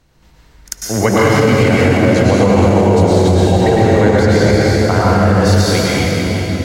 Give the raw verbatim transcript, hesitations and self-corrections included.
Wikipedia is one of the most popular websites on this week.